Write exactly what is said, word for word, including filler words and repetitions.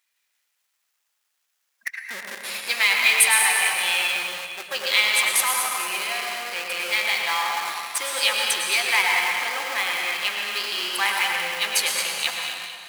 Nhưng mà hay sao là cả nhà cũng bình an sống sót trong cái cái cái giai đoạn đó. Chứ em chỉ biết là cái lúc mà em bị quay thành em chuyển thành F